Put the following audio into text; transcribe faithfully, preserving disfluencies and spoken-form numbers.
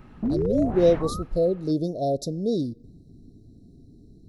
A new will was prepared, leaving all to me.